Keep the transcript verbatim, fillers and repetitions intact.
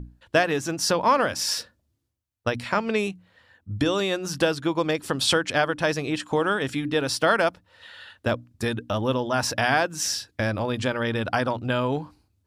that isn't so onerous. Like, how many billions does Google make from search advertising each quarter? If you did a startup that did a little less ads and only generated, I don't know,